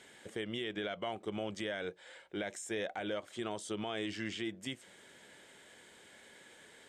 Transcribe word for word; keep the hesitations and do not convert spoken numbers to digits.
F M I et de la Banque mondiale. L'accès à leur financement est jugé difficile.